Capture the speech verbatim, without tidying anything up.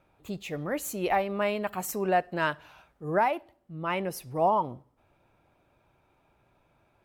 Teacher Mercy, ay may nakasulat na right minus wrong.